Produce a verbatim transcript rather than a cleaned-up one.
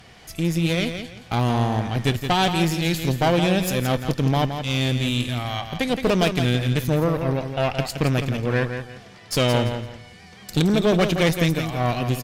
Easy A. Um, I did five Easy A's for the Baba units, and I'll put them up in the. Uh, I think I'll put them like in a, in a different order, or, or I'll just put them like in an order. So, so let me know what you guys think uh, of this.